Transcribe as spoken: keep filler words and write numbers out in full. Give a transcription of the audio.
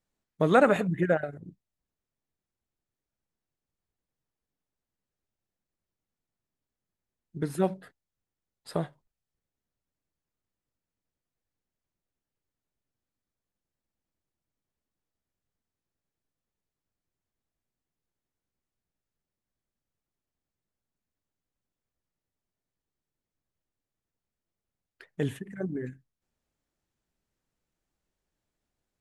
والله انا بحب كده. بالظبط. صح. الفكره ان